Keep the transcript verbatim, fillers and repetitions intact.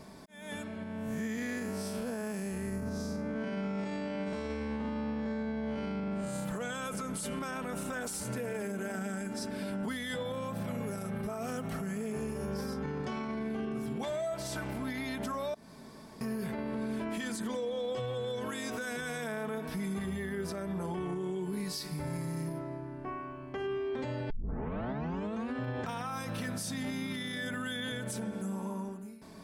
Manifested as we offer up our praise. With worship we draw His glory then appears. I know He's here. I can see it written on